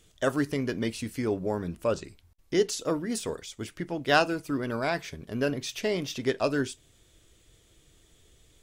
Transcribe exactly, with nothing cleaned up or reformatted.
everything that makes you feel warm and fuzzy. It's a resource which people gather through interaction and then exchange to get others